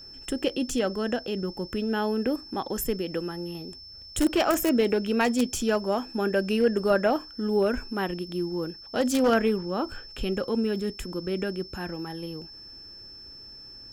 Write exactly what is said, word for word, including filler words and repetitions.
Tuke itiyo godo e duoko piny mahundu ma osebedo mang'eny. Tuke osebedo gima ji tiyogo mondo giyud godo luor margi giwuon. Ojiwo riwruok kendo omiyo jotugo bedo gi paro maliw.